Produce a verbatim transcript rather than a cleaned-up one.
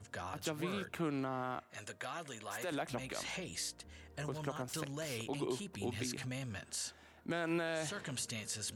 att jag vill kunna ställa klockan och klockan sex och gå upp och be. Men eh,